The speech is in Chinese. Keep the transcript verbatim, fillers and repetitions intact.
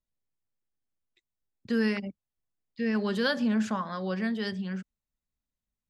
对对，我觉得挺爽的，我真觉得挺爽。